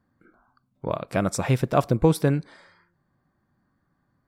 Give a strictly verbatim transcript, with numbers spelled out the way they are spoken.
وكانت صحيفة أفتن بوستن